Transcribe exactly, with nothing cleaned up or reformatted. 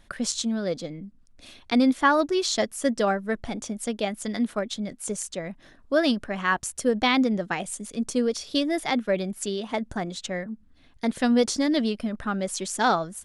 Christian religion, and infallibly shuts the door of repentance against an unfortunate sister, willing perhaps to abandon the vices into which heedless advertency had plunged her, and from which none of you can promise yourselves